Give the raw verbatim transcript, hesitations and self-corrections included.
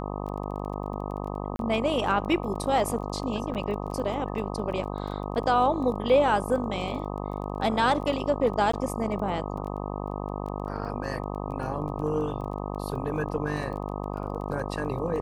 नहीं नहीं आप भी पूछो, ऐसा कुछ नहीं है कि मेरे को पूछ रहा है, आप भी पूछो। बढ़िया बताओ, मुगले आजम में अनारकली का किरदार किसने निभाया था? आ, मैं नाम सुनने में तो मैं उतना अच्छा नहीं हूँ,